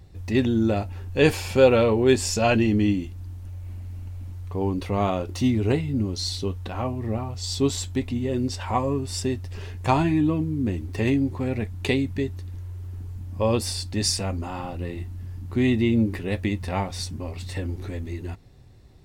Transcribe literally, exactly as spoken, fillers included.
Dilla effera vis animi contra Tirenus ut aura suspiciens hausit caelum mentemque recepit os disamare quid increpitas mortemque mina.